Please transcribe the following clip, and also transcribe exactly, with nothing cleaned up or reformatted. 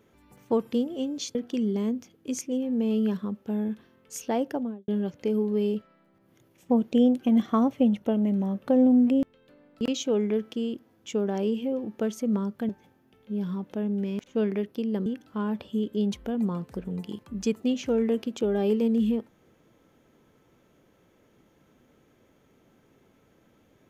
चौदह इंच की लेंथ, इसलिए मैं यहाँ पर सिलाई का मार्जिन रखते हुए चौदह एंड हाफ इंच पर मैं मार्क कर लूँगी। ये शोल्डर की चौड़ाई है, ऊपर से मार्क कर यहाँ पर मैं शोल्डर की लंबाई आठ ही इंच पर मार्क करूँगी। जितनी शोल्डर की चौड़ाई लेनी है